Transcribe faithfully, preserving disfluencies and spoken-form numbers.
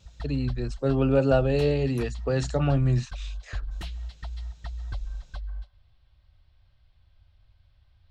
y después volverla a ver, y después como en mis